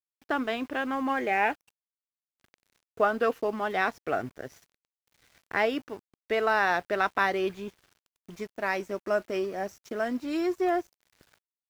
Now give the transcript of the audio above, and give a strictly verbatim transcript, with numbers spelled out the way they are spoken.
também para não molhar quando eu for molhar as plantas. Aí pela, pela parede de trás eu plantei as tilandízias,